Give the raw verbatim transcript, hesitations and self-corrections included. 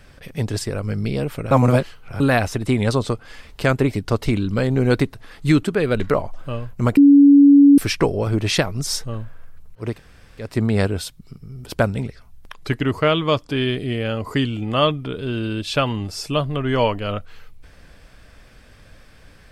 intressera mig mer för det. När man läser i tidningar så, så kan jag inte riktigt ta till mig nu när jag tittar. YouTube är väldigt bra. Ja. När man kan förstå hur det känns. Ja. Och det kan till mer spänning liksom. Tycker du själv att det är en skillnad i känsla när du jagar?